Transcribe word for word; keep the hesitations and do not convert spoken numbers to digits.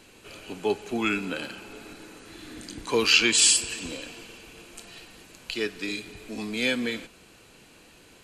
obopólne, korzystnie, kiedy umiemy